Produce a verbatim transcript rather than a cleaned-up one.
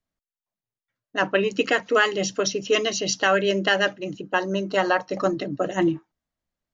La política actual de exposiciones está orientada principalmente al arte contemporáneo.